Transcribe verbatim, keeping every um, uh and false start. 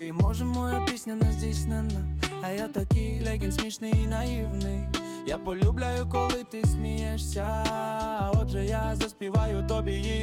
І може моя пісня не здійснена, а я такий легін смішний і наївний. Я полюбляю, коли ти смієшся, отже я заспіваю тобі її.